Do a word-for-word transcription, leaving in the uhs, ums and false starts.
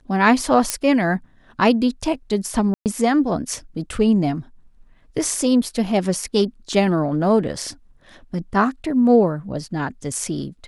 When I saw Skinner, I detected some resemblance between them. This seems to have escaped general notice, but Doctor Moore was not deceived.